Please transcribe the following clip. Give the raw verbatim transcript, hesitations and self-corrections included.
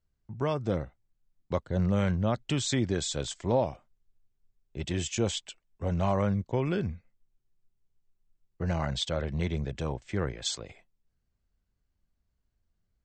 brother, but can learn not to see this as flaw. It is just Renarin Kholin. Renarin started kneading the dough furiously.